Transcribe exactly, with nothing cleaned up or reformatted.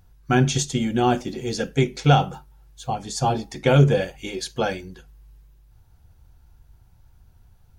Manchester United is a big club, so I've decided to go there, he explained.